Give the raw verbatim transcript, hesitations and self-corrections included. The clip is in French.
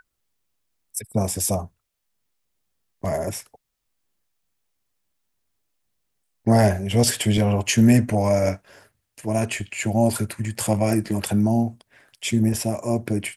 C'est ça, c'est ça. Ouais, c'est- ouais, je vois ce que tu veux dire. Genre, tu mets pour, euh, voilà, tu, tu rentres et tout du travail, de l'entraînement, tu mets ça, hop,